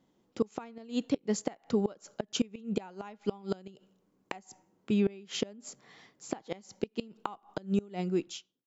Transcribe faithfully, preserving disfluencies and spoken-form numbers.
to finally take the step towards achieving their lifelong learning aspirations, such as picking up a new language.